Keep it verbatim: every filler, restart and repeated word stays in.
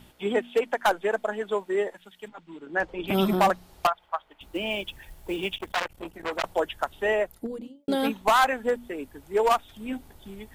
de receita caseira para resolver essas queimaduras, né? Tem gente uhum. que fala que faz pasta de dente, tem gente que fala que tem que jogar pó de café, urina. Tem várias receitas. E eu afirmo que